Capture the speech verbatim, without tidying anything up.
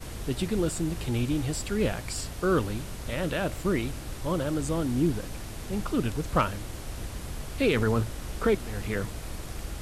that you can listen to Canadian History X early and ad-free on Amazon Music, included with Prime. Hey everyone, Craig Baird here.